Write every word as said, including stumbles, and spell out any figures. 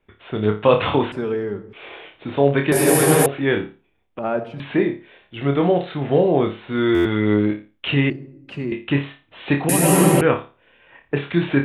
Ce n'est pas trop sérieux. Ce sont des questions essentielles. Bah, tu sais, je me demande souvent euh, ce... qu'est- qu'est- qu'est- c'est quoi la couleur? Est-ce que c'est